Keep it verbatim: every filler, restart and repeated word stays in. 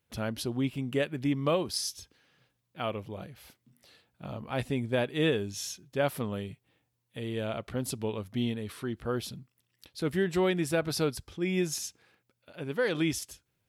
time so we can get the most out of life. Um, I think that is definitely a, uh, a principle of being a free person. So if you're enjoying these episodes, please, at the very least,